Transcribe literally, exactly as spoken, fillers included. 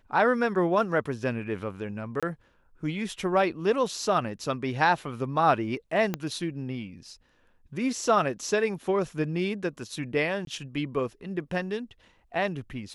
I remember one representative of their number who used to write little sonnets on behalf of the Mahdi and the Sudanese. These sonnets setting forth the need that the Sudan should be both independent and peaceful.